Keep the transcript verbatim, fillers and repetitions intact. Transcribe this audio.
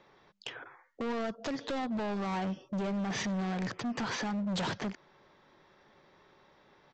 Уолаттар туох буоллаҕай диэн массыыналарыттан тахсан, дьахтар